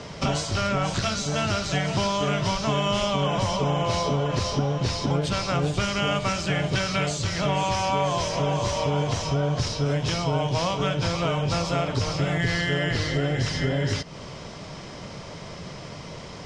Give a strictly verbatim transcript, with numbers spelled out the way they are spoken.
خستم خسته از این بار گناه، متنفرم از این دل سیاه. اگه آقا به دلم نظر کنی